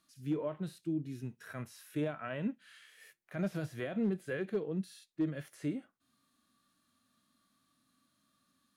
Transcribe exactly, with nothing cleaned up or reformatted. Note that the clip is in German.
Wie ordnest du diesen Transfer ein? Kann das was werden mit Selke und dem F C?